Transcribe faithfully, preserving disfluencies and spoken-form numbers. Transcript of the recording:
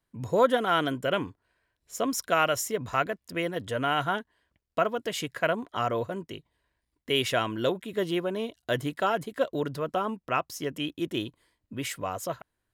भोजनानन्तरं, संस्कारस्य भागत्वेन जनाः पर्वतशिखरम् आरोहन्ति, तेषां लौकिकजीवने अधिकाधिक ऊर्ध्वतां प्राप्स्यति इति विश्वासः।